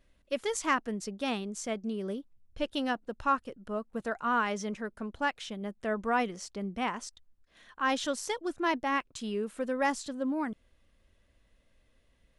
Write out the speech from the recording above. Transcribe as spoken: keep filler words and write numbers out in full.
"If this happens again," said Neelie, picking up the pocketbook with her eyes and her complexion at their brightest and best, "I shall sit with my back to you for the rest of the morning."